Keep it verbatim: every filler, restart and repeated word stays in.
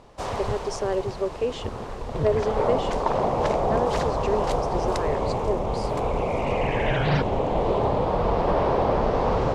that had decided his vocation, fed his ambition, nourished his dreams, desires, hopes.